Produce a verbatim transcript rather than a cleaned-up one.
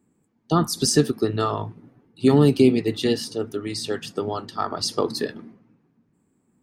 Not specifically, no. He only gave me the gist of the research the one time I spoke to him.